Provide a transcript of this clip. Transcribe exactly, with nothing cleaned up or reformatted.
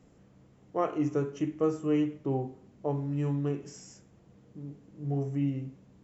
what is the cheapest way to Omnimax Movie